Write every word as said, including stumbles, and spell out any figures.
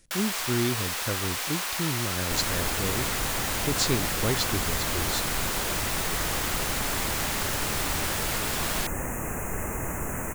We three had covered eighteen miles that day. It seemed twice the distance.